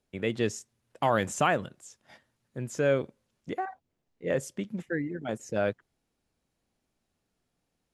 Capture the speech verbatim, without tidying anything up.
They just are in silence. And so, yeah, yeah, speaking for a year might suck.